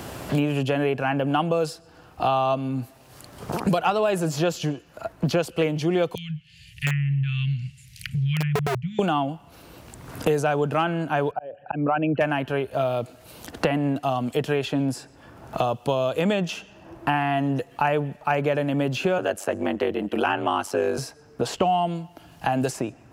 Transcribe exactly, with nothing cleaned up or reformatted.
needed to generate random numbers. Um, but otherwise, it's just, just plain Julia code. And um, what I would do now is I would run, I, I, I'm running ten, itera uh, ten um, iterations uh, per image. And I, I get an image here that's segmented into land masses, the storm, and the sea.